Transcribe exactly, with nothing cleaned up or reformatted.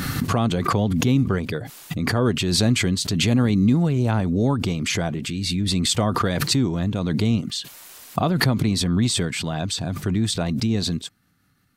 A project called Gamebreaker encourages entrants to generate new A I war game strategies using StarCraft two and other games. Other companies and research labs have produced ideas and